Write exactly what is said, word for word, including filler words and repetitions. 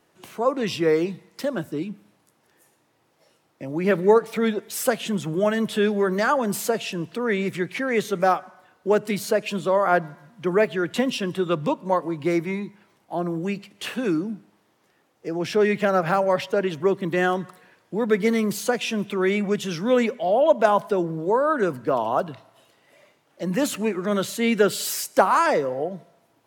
protege, Timothy, and we have worked through sections one and two. We're now in section three. If you're curious about what these sections are, I'd direct your attention to the bookmark we gave you on week two. It will show you kind of how our study is broken down. We're beginning section three, which is really all about the Word of God. And this week we're going to see the style